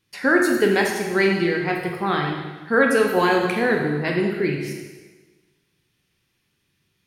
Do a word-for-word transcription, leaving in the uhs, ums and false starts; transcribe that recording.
Herds of domestic reindeer have declined, herds of wild caribou have increased.